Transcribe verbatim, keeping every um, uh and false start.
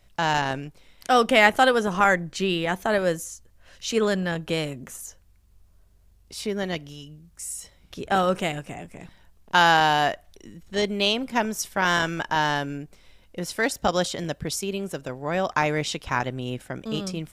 Um, okay, I thought it was a hard G. I thought it was Sheila Giggs. Sheila Giggs. Oh, okay, okay, okay. Uh, the name comes from, um, it was first published in the Proceedings of the Royal Irish Academy from mm. eighteen